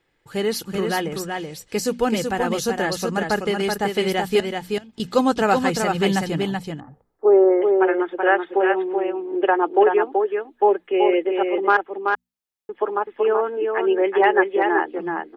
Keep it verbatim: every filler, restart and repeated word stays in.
Mujeres rurales, rurales. ¿Qué supone, ¿Qué supone para, vosotras para vosotras formar parte, formar de, esta parte de esta federación y cómo trabajáis, ¿Cómo trabajáis a, nivel a nivel nacional? Pues, pues para nosotras, para nosotras fue, un, fue un gran apoyo, gran apoyo porque, porque de esa forma, forma información a nivel ya a nivel nacional. nacional.